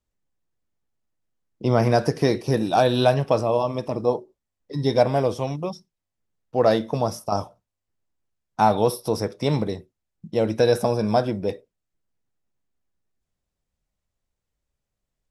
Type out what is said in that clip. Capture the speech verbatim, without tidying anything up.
Imagínate que, que el, el año pasado me tardó en llegarme a los hombros por ahí como hasta agosto, septiembre. Y ahorita ya estamos en mayo y ve.